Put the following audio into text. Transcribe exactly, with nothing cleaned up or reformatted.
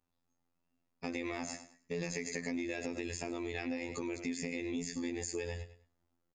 Además, es la sexta candidata del estado Miranda en convertirse en Miss Venezuela.